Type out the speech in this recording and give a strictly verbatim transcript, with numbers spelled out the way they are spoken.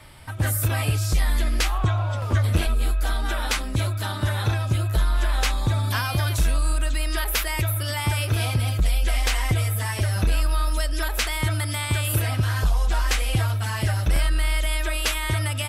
Persuasion. And then you come around, you come around, you come around. I want you to be my sex slave. Anything that I desire. Be one with my feminine. Set my whole body on fire. Been mad at Rihanna.